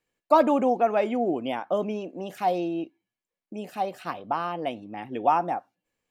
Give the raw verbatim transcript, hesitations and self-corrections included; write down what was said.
ก็ดูๆกันไว้อยู่เนี่ยเออมีมีใครมีใครขายบ้านอะไรอย่างงี้ไหมหรือว่าแบบ